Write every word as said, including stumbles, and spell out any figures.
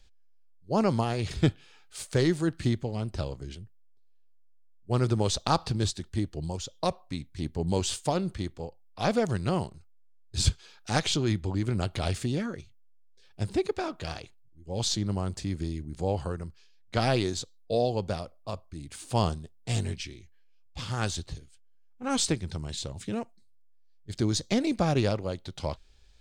One of my favorite people on television, one of the most optimistic people, most upbeat people, most fun people I've ever known is actually, believe it or not, Guy Fieri. And think about Guy. We've all seen him on T V. We've all heard him. Guy is all about upbeat, fun, energy, positive. And I was thinking to myself, you know, if there was anybody I'd like to talk,